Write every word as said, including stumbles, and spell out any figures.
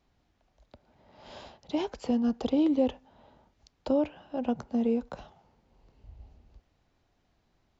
реакция на трейлер тор рагнарек